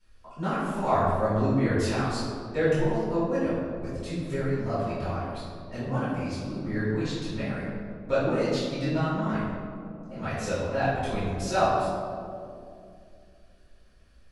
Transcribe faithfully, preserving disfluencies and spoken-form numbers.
Not far from Bluebeard's house there dwelled a widow with two very lovely daughters, and one of these Bluebeard wished to marry, but which he did not mind. They might settle that between themselves.